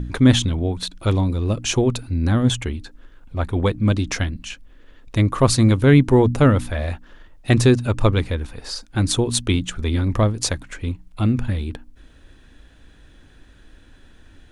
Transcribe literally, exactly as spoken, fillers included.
The Commissioner walked along a short and narrow street, like a wet, muddy trench, then crossing a very broad thoroughfare, entered a public edifice and sought speech with a young private secretary, unpaid.